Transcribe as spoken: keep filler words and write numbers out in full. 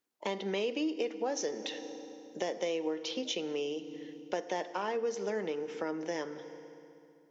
And maybe it wasn't that they were teaching me, but that I was learning from them.